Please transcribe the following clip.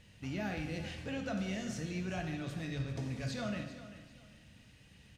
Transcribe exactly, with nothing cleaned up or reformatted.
de aire, pero también se libran en los medios de comunicaciones.